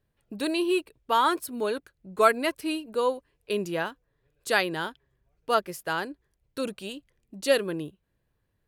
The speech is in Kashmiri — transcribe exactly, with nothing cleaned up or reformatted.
دُنیاہٕکۍ پانٛژھ مُلک گۄڈٕنیتھٕے گوٚو انڈیا، چاینا، پٲکستان، ترکی، جرمنی۔